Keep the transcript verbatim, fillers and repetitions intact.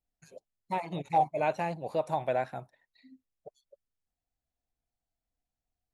ใช่หูทองไปแล้วใช่หูเคลือบทองไปแล้วครับ